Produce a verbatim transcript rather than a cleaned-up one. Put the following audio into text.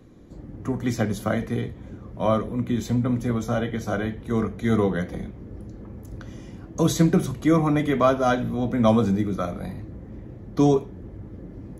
Totally satisfy थे और उनके जो सिम्टम्स थे वो सारे के सारे क्योर क्योर हो गए थे। और उस सिम्टम्स को क्योर होने के बाद आज वो अपनी नॉर्मल जिंदगी गुजार रहे हैं। तो